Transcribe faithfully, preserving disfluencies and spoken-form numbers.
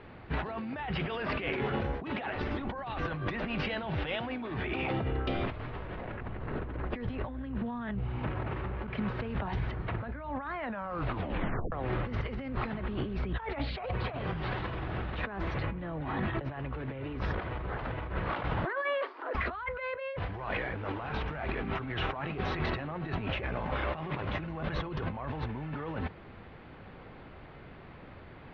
For a magical escape, we've got a super awesome Disney Channel family movie. You're the only one who can save us. My girl Ryan, our girl. This isn't gonna be easy. Try to shape change. Trust no one. Designing good babies. Really? A con baby? Raya and the Last Dragon premieres Friday at six ten on Disney Channel, followed by two new episodes of Marvel's Moon Girl and